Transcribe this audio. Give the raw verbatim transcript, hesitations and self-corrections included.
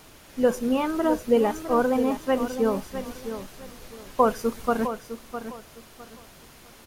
Los miembros de las órdenes religiosas, por sus correspondientes